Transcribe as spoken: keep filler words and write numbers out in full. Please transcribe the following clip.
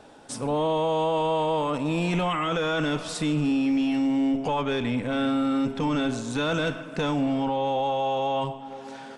إسرائيل على نفسه من قبل أن تنزل التوراة